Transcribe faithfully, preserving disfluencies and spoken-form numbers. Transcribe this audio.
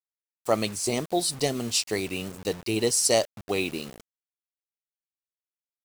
from examples demonstrating the dataset weighting.